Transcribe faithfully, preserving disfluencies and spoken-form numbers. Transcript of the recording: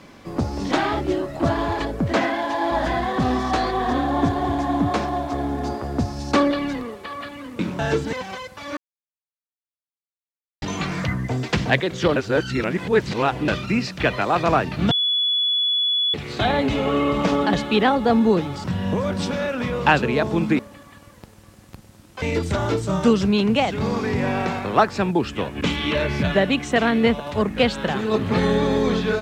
Radio quatre. Aquests són els i Radifuets, la disc català de l'any. Espiral d'embulls. Adrià Puntí. Dosminguet. Lax en Busto. David Serràndez Orquestra.